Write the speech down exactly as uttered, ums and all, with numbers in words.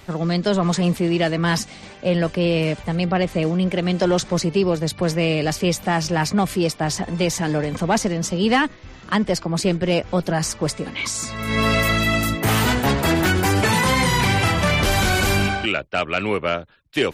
argumentos. Vamos a incidir además en lo que también parece un incremento en los positivos después de las fiestas, las no fiestas de San Lorenzo. Va a ser enseguida. Antes, como siempre, otras cuestiones. La Tabla Nueva te